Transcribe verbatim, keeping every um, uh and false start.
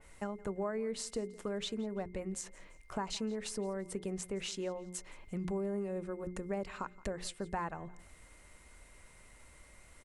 The warriors stood flourishing their weapons, clashing their swords against their shields, and boiling over with the red-hot thirst for battle.